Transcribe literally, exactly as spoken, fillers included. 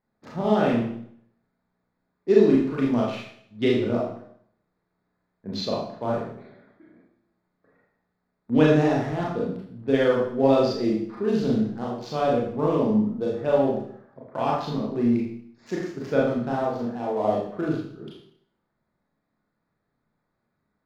time, Italy pretty much gave it up and stopped fighting. When that happened, there was a prison outside of Rome that held approximately six to seven thousand Allied prisoners.